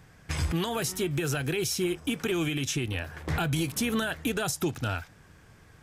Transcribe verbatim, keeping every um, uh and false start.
Новости без агрессии и преувеличения. Объективно и доступно.